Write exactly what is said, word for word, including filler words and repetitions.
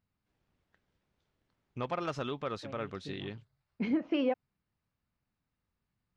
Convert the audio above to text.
No para la salud, pero sí para el bolsillo. Buenísimo. Sí, yo